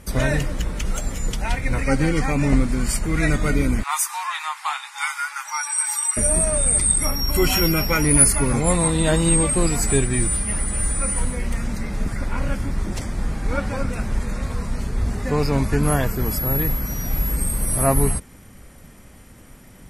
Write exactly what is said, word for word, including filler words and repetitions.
Нападение, по-моему, скорые нападения. На скорую напали, да? Да, напали на скорую. Точно напали на скорую. Вон, и они его тоже теперь бьют. Тоже он пинает его, смотри. Работает.